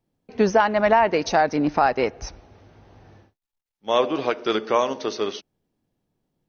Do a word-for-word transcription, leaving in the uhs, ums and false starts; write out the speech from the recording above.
düzenlemeler de içerdiğini ifade etti. Mağdur hakları kanun tasarısı